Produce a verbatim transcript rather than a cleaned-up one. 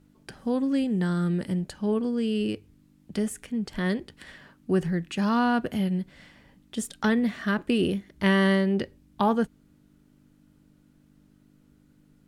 totally numb and totally discontent with her job and just unhappy, and all the